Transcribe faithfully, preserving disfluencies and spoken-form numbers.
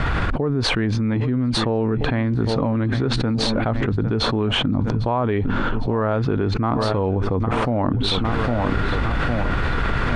For this reason, the human soul retains its own existence after the dissolution of the body, whereas it is not so with other forms.